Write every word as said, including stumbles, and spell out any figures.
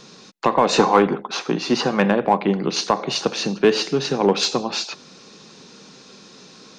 Tagasihoidlikkus või sisemine ebakindlus takistab sind vestlusi alustamast.